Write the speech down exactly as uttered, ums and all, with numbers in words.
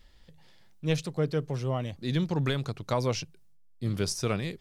нещо, което е пожелание. Един проблем, като казваш инвестиране,